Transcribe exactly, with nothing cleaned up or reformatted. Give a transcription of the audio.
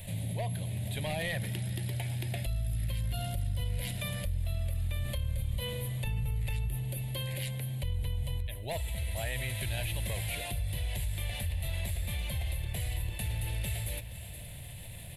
Welcome to Miami. And welcome to the Miami International Boat Show.